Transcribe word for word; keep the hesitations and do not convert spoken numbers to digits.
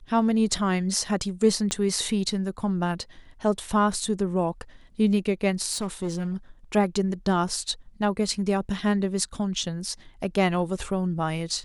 How many times had he risen to his feet in the combat, held fast to the rock, leaning against sophism, dragged in the dust, now getting the upper hand of his conscience, again overthrown by it.